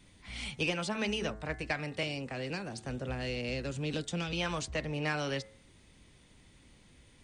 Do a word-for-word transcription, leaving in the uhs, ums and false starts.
y que nos han venido prácticamente encadenadas. Tanto la de dos mil ocho no habíamos terminado de